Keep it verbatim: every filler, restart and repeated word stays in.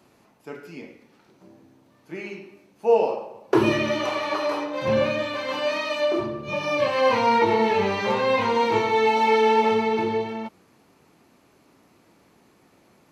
thirteen. Three, four.